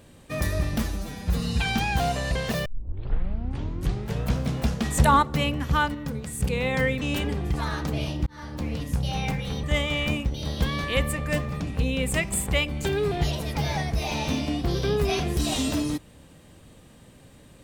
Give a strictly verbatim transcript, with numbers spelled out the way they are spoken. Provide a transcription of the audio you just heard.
Stomping, hungry, scary, mean. Stomping, hungry, scary, thing. Mean. It's a good thing he's extinct. It's a good thing he's extinct.